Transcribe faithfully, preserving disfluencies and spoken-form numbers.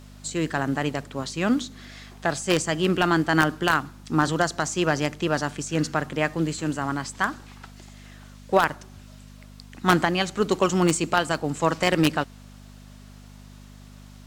i calendari d'actuacions. Tercer, seguir implementant el pla mesures passives i actives eficients per crear condicions de benestar. Quart, mantenir els protocols municipals de confort tèrmic